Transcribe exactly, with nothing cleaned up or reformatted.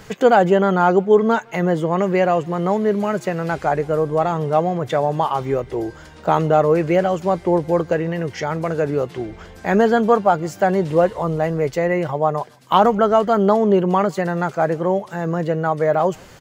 મહારાષ્ટ્ર રાજ્યના નાગપુરના એમેઝોન વેરહાઉસમાં નવનિર્માણ સેનાના કાર્યકરો દ્વારા હંગામો મચાવવામાં આવ્યો હતો। કામદારોએ વેરહાઉસમાં તોડફોડ કરીને નુકસાન પણ કર્યું હતું। એમેઝોન પર પાકિસ્તાની ધ્વજ ઓનલાઈન વેચાઈ રહી હોવાનો આરોપ લગાવતા નવનિર્માણ સેનાના કાર્યકરો એમેઝોનના વેરહાઉસ